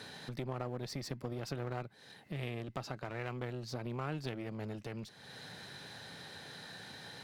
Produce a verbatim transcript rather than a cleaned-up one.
L'última hora a veure si se podia celebrar eh, el passacarrera amb els animals, evidentment el temps